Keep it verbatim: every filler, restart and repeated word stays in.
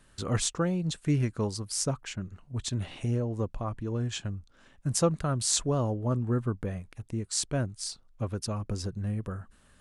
are strange vehicles of suction which inhale the population and sometimes swell one riverbank at the expense of its opposite neighbor.